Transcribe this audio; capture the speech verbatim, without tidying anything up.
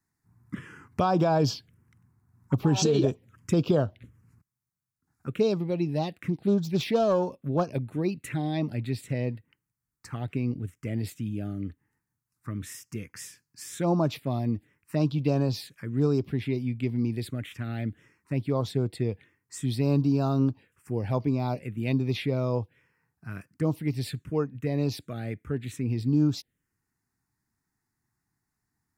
Bye, guys. Appreciate it. Take care. Okay, everybody, that concludes the show. What a great time I just had talking with Dennis DeYoung from Styx. So much fun. Thank you, Dennis. I really appreciate you giving me this much time. Thank you also to Suzanne DeYoung for helping out at the end of the show. Uh, don't forget to support Dennis by purchasing his new